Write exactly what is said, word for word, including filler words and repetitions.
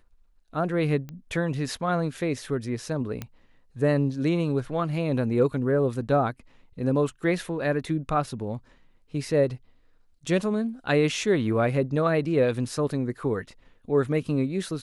Andre had turned his smiling face towards the assembly. Then, leaning with one hand on the oaken rail of the dock, in the most graceful attitude possible, he said, "Gentlemen, I assure you I had no idea of insulting the court, or of making a useless